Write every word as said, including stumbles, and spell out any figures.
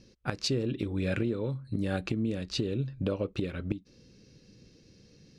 acel i wi aryo nyaka ki mia acel doko pyera abic.